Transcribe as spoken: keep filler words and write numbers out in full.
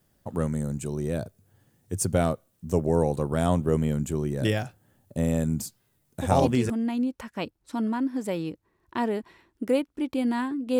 Romeo and Juliet. It's about the world around Romeo and Juliet. Yeah. And how these 선라인이 थाखाय सनमान होजायो आरो great ब्रिटेनआ